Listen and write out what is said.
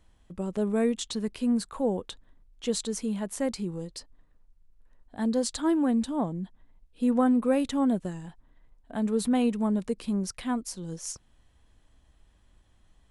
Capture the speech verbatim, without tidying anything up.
brother rode to the king's court, just as he had said he would. And as time went on, he won great honour there, and was made one of the king's counsellors.